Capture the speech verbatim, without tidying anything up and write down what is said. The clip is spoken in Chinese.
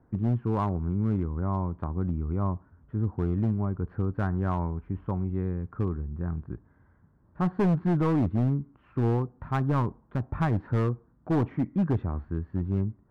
已经说啊，我们因为有要找个理由要就是回另外一个车站要去送一些客人这样子，他甚至都已经说他要再派车过去一个小时的时间